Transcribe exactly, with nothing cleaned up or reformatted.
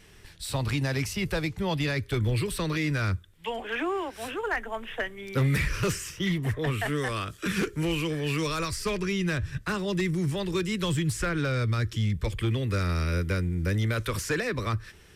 Sandrine Alexis est avec nous en direct. Bonjour Sandrine. Bonjour, bonjour la grande famille. Merci, bonjour. bonjour, bonjour. Alors Sandrine, un rendez-vous vendredi dans une salle bah, qui porte le nom d'un, d'un animateur célèbre.